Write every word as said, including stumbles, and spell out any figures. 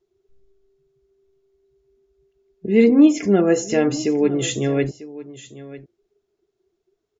Вернись к новостям сегодняшнего дня.